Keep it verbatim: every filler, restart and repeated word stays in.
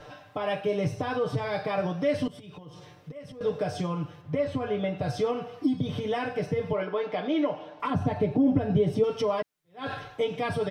para que el Estado se haga cargo de sus hijos, de su educación, de su alimentación y vigilar que estén por el buen camino hasta que cumplan dieciocho años de edad en caso de